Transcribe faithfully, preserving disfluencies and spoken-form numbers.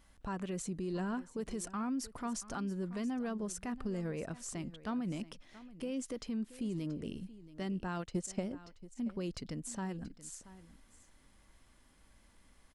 Padre Sibilla, with his arms crossed under the venerable scapulary of Saint Dominic, gazed at him feelingly, then bowed his head and waited in silence.